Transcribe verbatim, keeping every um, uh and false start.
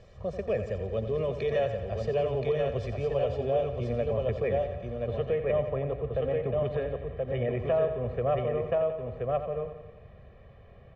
Consecuencia, porque cuando uno quiere hacer algo bueno y positivo para la ciudad, tiene una consecuencia. Nosotros ahí estamos poniendo justamente un cruce señalizado con un semáforo, con un semáforo